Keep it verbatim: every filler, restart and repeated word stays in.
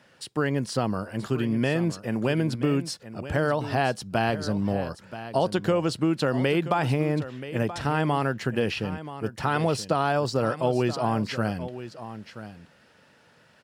spring and summer, including and men's summer, and women's boots, and apparel, women's hats, boots, bags, apparel, and more. Hats, bags, Alta-Covas boots are made by hand made in a time-honored tradition time with timeless tradition, styles that are timeless always on trend. Always on trend.